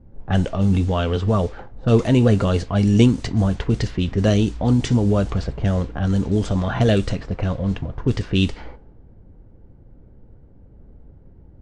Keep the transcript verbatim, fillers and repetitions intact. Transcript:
and only Wire as well. So anyway guys, I linked my Twitter feed today onto my WordPress account, and then also my Hello Text account onto my Twitter feed.